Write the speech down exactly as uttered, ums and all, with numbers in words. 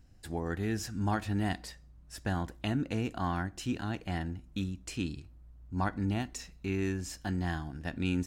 This word is martinet, spelled M A R T I N E T. Martinet is a noun. That means